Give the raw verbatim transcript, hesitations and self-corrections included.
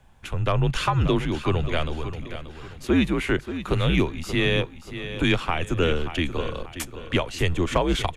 程当中，他们都是有各种各样的问题，所以就是可能有一些对于孩子的这个表现就稍微少